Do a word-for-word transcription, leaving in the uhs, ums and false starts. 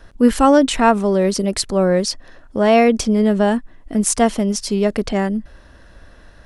We followed travelers and explorers, Layard to Nineveh and Stephens to Yucatan.